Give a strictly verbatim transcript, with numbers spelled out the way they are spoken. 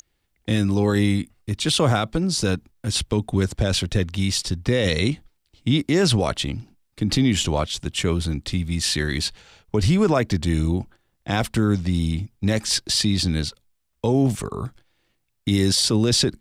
And Lori, it just so happens that I spoke with Pastor Ted Giese today. He is watching, continues to watch the Chosen T V series. What he would like to do after the next season is over is solicit